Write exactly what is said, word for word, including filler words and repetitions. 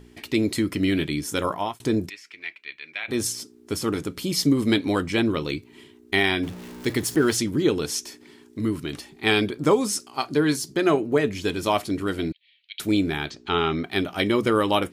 connecting two communities that are often disconnected. And that is the sort of the peace movement more generally, and the conspiracy realist movement. And those, uh, there has been a wedge that is often driven between that. Um, and I know there are a lot of